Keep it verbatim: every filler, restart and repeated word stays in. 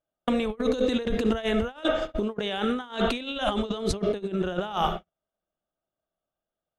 நீ ஒழுக்கத்தில் இருக்கின்றாய் என்றால் உன்னுடைய அன்னாக்கில் அமுதம் சொட்டுகின்றதா?